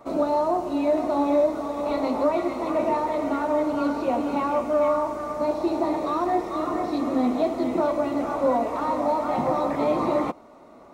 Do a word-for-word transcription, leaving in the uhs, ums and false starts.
twelve years old, and the greatest thing about it, not only is she a cowgirl, but she's an honor student. She's in a gifted program at school. I love that combination.